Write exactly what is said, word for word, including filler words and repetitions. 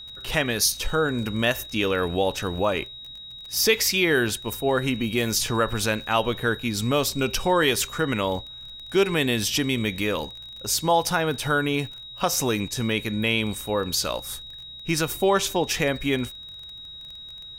chemist turned meth dealer Walter White. Six years before he begins to represent Albuquerque's most notorious criminal, Goodman is Jimmy McGill, a small-time attorney hustling to make a name for himself. He's a forceful champion